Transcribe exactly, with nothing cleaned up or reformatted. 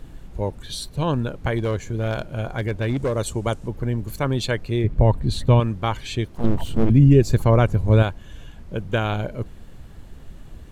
پاکستان پیدا شده اگر در این باره صحبت بکنیم، گفتم میشه که پاکستان بخش قنصلی سفارت خود در